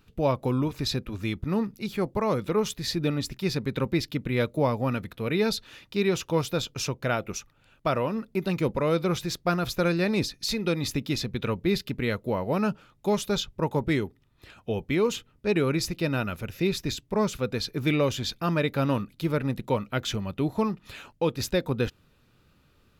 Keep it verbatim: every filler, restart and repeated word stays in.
που ακολούθησε του δείπνου είχε ο πρόεδρος της Συντονιστικής Επιτροπής Κυπριακού Αγώνα Βικτωρίας, κύριος Κώστας Σοκράτους. Παρόν ήταν και ο πρόεδρος της Παναυστραλιανής Συντονιστικής Επιτροπής Κυπριακού Αγώνα, Κώστας Προκοπίου, ο οποίος περιορίστηκε να αναφερθεί στις πρόσφατες δηλώσεις Αμερικανών κυβερνητικών αξιωματούχων ότι στέκονται